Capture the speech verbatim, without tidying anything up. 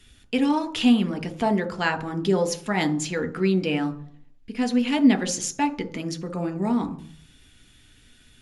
It all came like a thunderclap on Gil's friends here at Greendale, because we had never suspected things were going wrong.